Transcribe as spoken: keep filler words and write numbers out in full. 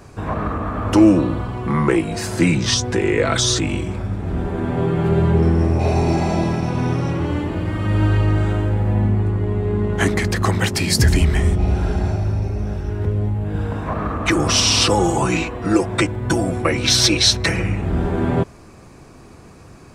Tú me hiciste así. ¿En qué te convertiste? Dime. Yo soy lo que tú me hiciste.